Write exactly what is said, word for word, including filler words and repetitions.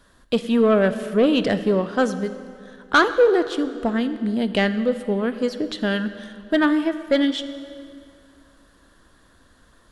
If you are afraid of your husband, I will let you bind me again before his return when I have finished.